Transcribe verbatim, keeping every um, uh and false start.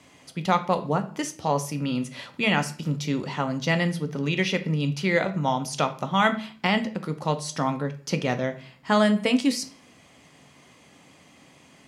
As we talk about what this policy means, we are now speaking to Helen Jennings with the leadership in the interior of Moms Stop the Harm and a group called Stronger Together. Helen, thank you so